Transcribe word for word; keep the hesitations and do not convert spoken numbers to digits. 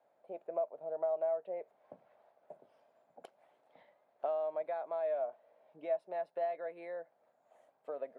tape them up with one hundred mile an hour tape. Um, I got my uh, gas mask bag right here for the